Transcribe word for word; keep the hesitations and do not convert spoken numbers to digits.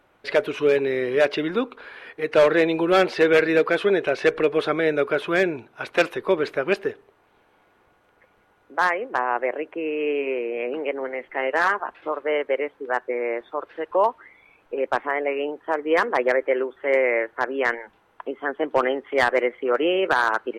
eskatu zuen E H Bilduk, eta horren inguruan ze berri daukazuen eta ze proposamen daukazuen aztertzeko besteak beste. Bai, ba, berriki egin genuen eskaera, batzorde berezi bat sortzeko, e, pasaren legegintzaldian, ba, jabete luze zabian izan zen ponentzia berezi hori, ba,